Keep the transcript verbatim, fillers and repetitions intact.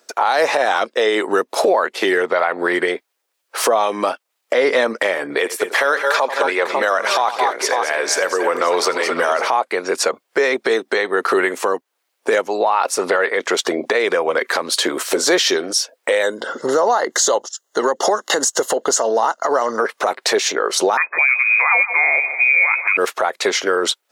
I have a report here that I'm reading from A M N. It's the parent company of Merritt Hawkins. And as everyone knows the name Merritt Hawkins, it's a big, big, big recruiting firm. They have lots of very interesting data when it comes to physicians and the like. So the report tends to focus a lot around nurse practitioners. Nurse practitioners